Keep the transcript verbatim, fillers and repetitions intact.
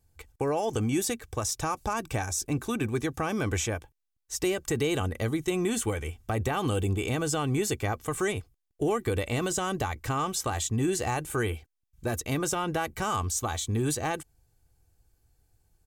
for all the music plus top podcasts included with your Prime membership. Stay up to date on everything newsworthy by downloading the Amazon Music app for free or go to amazon.com slash news ad free. That's amazon.com slash news ad free.